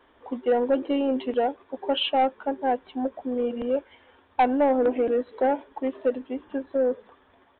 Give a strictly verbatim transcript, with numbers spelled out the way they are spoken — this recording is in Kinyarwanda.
kugira ngo ajye yinjira uko ashaka nta kimukumiriye anoroherezwa kuri serivisi zose.